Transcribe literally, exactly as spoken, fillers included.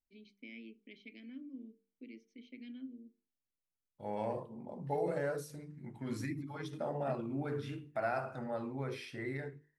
A gente tem aí para chegar na Lua. Por isso você chega na Lua. Ó, uma boa essa, hein? Inclusive, hoje está uma lua de prata, uma lua cheia.